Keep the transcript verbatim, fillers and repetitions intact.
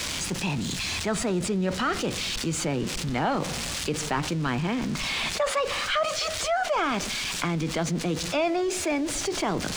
It's the penny. They'll say it's in your pocket. You say, no, it's back in my hand. They'll say, how did you do that? And it doesn't make any sense to tell them.